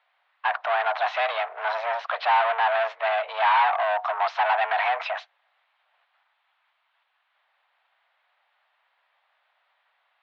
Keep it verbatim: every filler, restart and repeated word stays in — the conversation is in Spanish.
Actuó en otra serie, no sé si has escuchado alguna vez de E R o como Sala de Emergencias.